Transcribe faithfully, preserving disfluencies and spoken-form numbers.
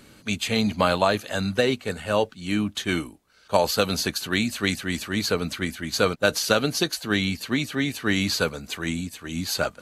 me change my life, and they can help you too. Call seven six three, three three three, seven three three seven. That's seven six three, three three three, seven three three seven.